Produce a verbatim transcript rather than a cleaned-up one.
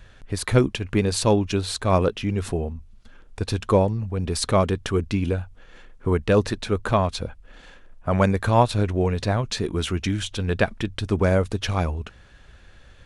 His coat had been a soldier's scarlet uniform that had gone, when discarded, to a dealer, who had dealt it to a carter, and when the carter had worn it out, it was reduced and adapted to the wear of the child.